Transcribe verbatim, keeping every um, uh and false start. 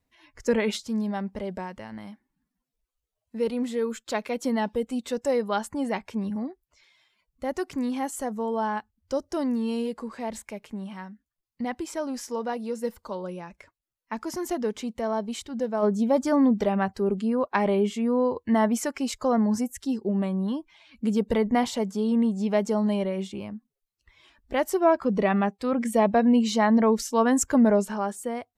ktoré ešte nemám prebádané. Verím, že už čakáte napätí, čo to je vlastne za knihu. Táto kniha sa volá Toto nie je kuchárska kniha. Napísal ju Slovák Jozef Kolejak. Ako som sa dočítala, vyštudoval divadelnú dramaturgiu a réžiu na Vysokej škole muzických umení, kde prednáša dejiny divadelnej réžie. Pracoval ako dramaturg zábavných žánrov v Slovenskom rozhlase